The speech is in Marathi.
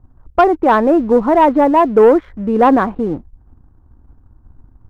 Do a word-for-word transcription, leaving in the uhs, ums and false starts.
पण त्याने गुहराजाला दोष दिला नाही.